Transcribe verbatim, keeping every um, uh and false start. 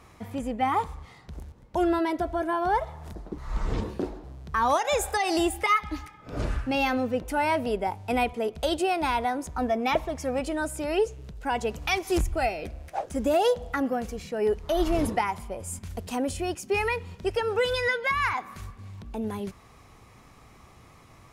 Fizzybeth, un momento, por favor. Ahora estoy lista. Me llamo Victoria Vida, and I play Adrienne Adams on the Netflix original series, Project M C Squared. Today, I'm going to show you Adrienne's bath fizz, a chemistry experiment you can bring in the bath. And my